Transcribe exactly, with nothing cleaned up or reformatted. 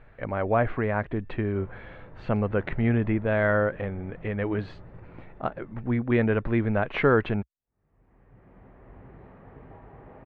and my wife reacted to some of the community there, and and it was uh, we we ended up leaving that church. And